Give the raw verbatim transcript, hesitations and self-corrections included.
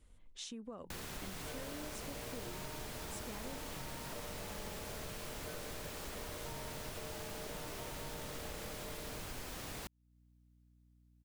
She woke, and furious with food, scattered